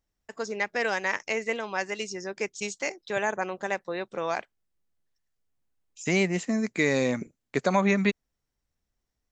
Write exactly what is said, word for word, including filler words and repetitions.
La cocina peruana es de lo más delicioso que existe. Yo la verdad nunca la he podido probar. Sí, dicen de que, que estamos bien